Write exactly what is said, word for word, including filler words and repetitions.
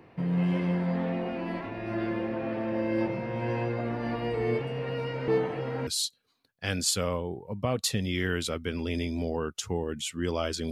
And so about ten years, I've been leaning more towards realizing